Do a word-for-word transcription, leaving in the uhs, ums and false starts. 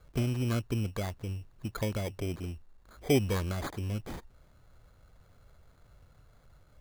Standing up in the bathroom, he called out boldly, "Hold there, Master Mutt."